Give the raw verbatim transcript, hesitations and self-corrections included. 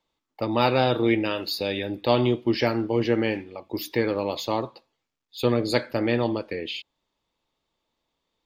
Tamara arruïnant-se i Antonio pujant bojament la costera de la sort són exactament el mateix.